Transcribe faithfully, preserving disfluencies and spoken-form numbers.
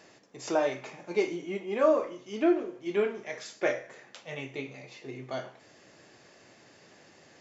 it's like okay you you know you don't you don't expect anything actually but